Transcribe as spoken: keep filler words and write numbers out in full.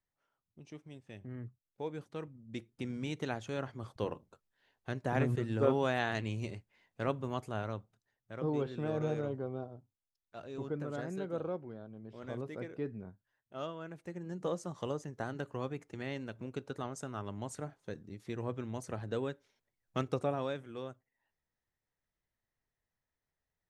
ونشوف مين فاهم. مم. هو بيختار بكمية العشوائية، راح مختارك. فانت عارف اللي بالظبط. هو يعني يا رب ما اطلع، يا رب، يا رب ايه هو اللي اشمعنى وراه انا يا يروح. جماعة؟ اه وانت وكنا مش رايحين عايز تطلع. نجربه يعني، مش وانا خلاص افتكر اكدنا. اه وانا افتكر ان انت اصلا خلاص انت عندك رهاب اجتماعي انك ممكن تطلع مثلا على المسرح، ففي رهاب المسرح دوت. فانت طالع واقف اللي هو